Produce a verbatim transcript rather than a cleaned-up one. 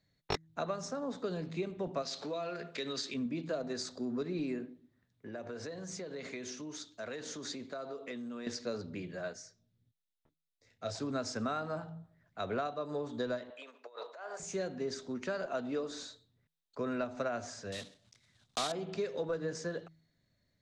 Avanzamos con el tiempo pascual que nos invita a descubrir la presencia de Jesús resucitado en nuestras vidas. Hace una semana hablábamos de la importancia de escuchar a Dios con la frase: hay que obedecer